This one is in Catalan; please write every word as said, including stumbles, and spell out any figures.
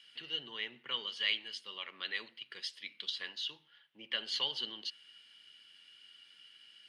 El mètode no empra les eines de l'hermenèutica stricto sensu ni tan sols en un